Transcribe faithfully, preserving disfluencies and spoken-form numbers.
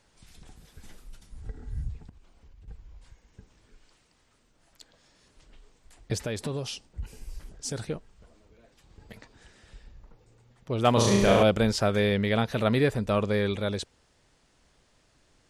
¿Estáis todos? Sergio. Venga. Pues damos inicio a la rueda de prensa de Miguel Ángel Ramírez, entrenador del Real España.